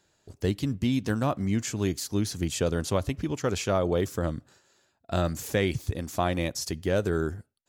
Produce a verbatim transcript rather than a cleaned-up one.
they can be, they're not mutually exclusive of each other. And so I think people try to shy away from um, faith and finance together